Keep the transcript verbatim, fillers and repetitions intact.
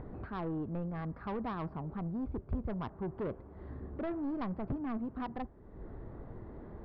ไทยในงานเค้าท์ดาวน์ สองพันยี่สิบ ที่จังหวัดภูเก็ตเรื่องนี้หลังจากที่นายพิพัฒน์